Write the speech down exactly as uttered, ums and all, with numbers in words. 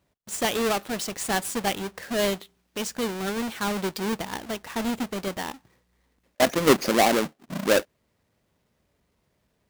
set you up for success so that you could basically learn how to do that? Like, how do you think they did that? I think it's a lot of what